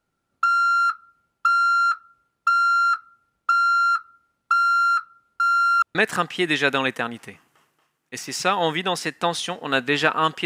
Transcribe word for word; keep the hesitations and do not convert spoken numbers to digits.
Mettre un pied déjà dans l'éternité. Et c'est ça, on vit dans cette tension, on a déjà un pied